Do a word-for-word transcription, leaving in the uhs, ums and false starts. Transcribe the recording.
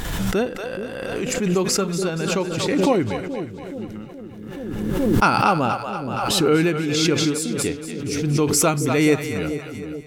üç bin doksan üzerine çok bir şey koymuyor. Ha, ama, ama işte öyle bir iş yapıyorsun ki üç bin doksan bile yetmiyor.